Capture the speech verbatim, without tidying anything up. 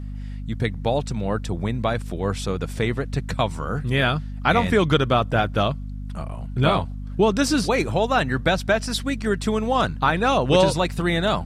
You picked Baltimore to win by four, so the favorite to cover. Yeah. I don't and, feel good about that, though. Uh-oh. No. Well, this is... Wait, hold on. Your best bets this week, you were two and one. I know. Well, which is like three and oh.